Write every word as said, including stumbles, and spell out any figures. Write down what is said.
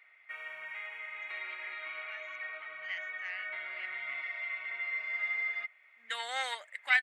No, cuando